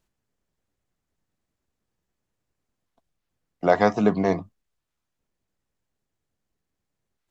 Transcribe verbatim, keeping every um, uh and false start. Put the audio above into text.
الأكلات اللبناني.